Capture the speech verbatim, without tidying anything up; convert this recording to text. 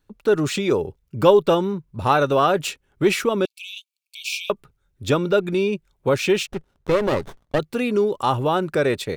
સપ્તઋષિઓ ગૌતમ, ભારદ્વાજ, વિશ્વામિત્ર, કશ્યપ, જમદગ્નિ, વશિષ્ઠ તેમજ અત્રિનું આહ્વાન કરે છે.